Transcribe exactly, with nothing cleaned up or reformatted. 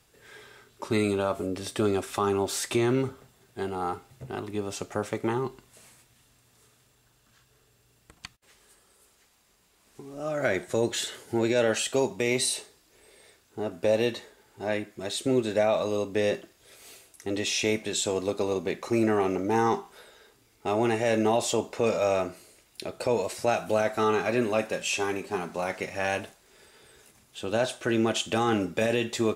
cleaning it up and just doing a final skim, and uh, that'll give us a perfect mount. Alright folks, we got our scope base uh, bedded. I, I smoothed it out a little bit and just shaped it so it would look a little bit cleaner on the mount. I went ahead and also put uh, a coat of flat black on it. I didn't like that shiny kind of black it had. So that's pretty much done, bedded to a